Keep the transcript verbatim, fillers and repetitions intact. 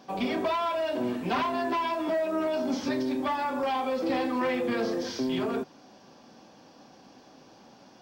Keep on in, ninety-nine murderers and sixty-five robbers, ten rapists. You're